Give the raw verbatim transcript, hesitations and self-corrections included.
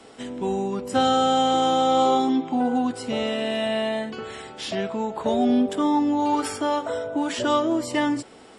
不增不减，是故空中无色无受想。